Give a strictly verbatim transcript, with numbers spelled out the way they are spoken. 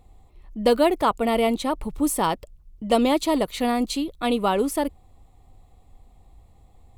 दगड कापणाऱ्यांच्या फुफ्फुसात दम्याच्या लक्षणांची आणि वाळूसारख्या